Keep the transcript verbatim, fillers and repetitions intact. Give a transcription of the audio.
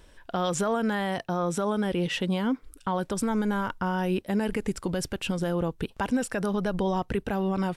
zelené, zelené riešenia, ale to znamená aj energetickú bezpečnosť Európy. Partnerská dohoda bola pripravovaná